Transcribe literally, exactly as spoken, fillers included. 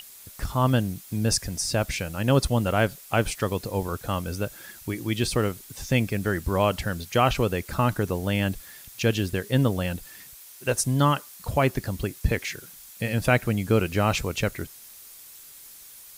a common misconception, I know it's one that I've I've struggled to overcome, is that we, we just sort of think in very broad terms. Joshua, they conquer the land. Judges, they're in the land. That's not quite the complete picture. In fact, when you go to Joshua chapter